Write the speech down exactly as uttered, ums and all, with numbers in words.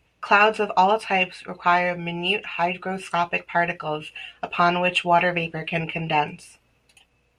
Clouds of all types require minute hygroscopic particles upon which water vapor can condense.